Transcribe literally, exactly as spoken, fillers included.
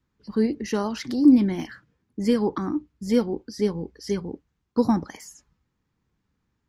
rue Georges Guynemer, zéro un, zéro zéro zéro, Bourg-en-Bresse.